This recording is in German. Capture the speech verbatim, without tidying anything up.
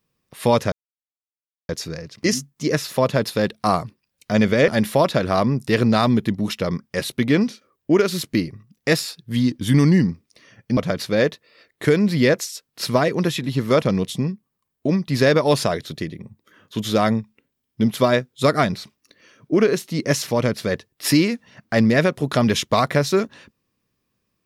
Vorteilswelt. Ist die S-Vorteilswelt A eine Welt, einen Vorteil haben, deren Name mit dem Buchstaben S beginnt? Oder ist es B, S wie Synonym? In der Vorteilswelt können Sie jetzt zwei unterschiedliche Wörter nutzen, um dieselbe Aussage zu tätigen. Sozusagen, nimm zwei, sag eins. Oder ist die S-Vorteilswelt C ein Mehrwertprogramm der Sparkasse,